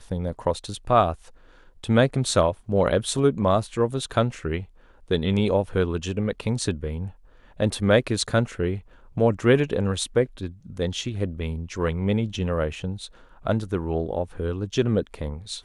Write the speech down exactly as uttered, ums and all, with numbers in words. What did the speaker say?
thing that crossed his path, to make himself more absolute master of his country than any of her legitimate kings had been, and to make his country more dreaded and respected than she had been during many generations under the rule of her legitimate kings.